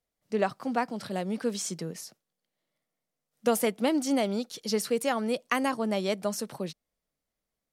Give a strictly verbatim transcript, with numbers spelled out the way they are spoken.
de leur combat contre la mucoviscidose. Dans cette même dynamique, j'ai souhaité emmener Anna Ronayet dans ce projet.